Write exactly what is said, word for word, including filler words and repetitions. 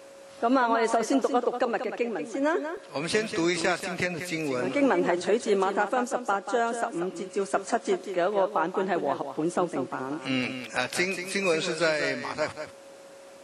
咁啊，我哋首先讀一讀今日嘅經文先啦。我們先讀一下今天的經文。經文係取自馬太福音十八章十五節至十七節嘅一個版本係和合本修訂版。嗯，啊經經文是在馬太